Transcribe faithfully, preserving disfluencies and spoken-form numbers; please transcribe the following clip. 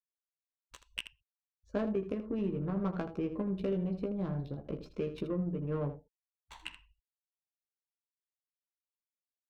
Sabiti ehwire maama akateeka omuceeri n'ekyenyanja ekiteekire omu binyoobwa.